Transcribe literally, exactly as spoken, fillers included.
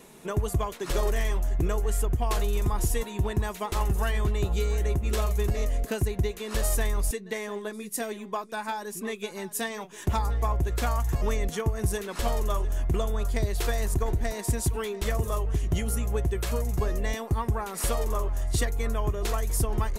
Know it's about to go down. Know it's a party in my city whenever I'm round. And yeah, they be loving it, cause they digging the sound. Sit down, let me tell you about the hottest nigga in town. Hop out the car, wearing Jordans in a polo, blowing cash fast, go past and scream YOLO. Usually with the crew, but now I'm riding solo. Checking all the likes on my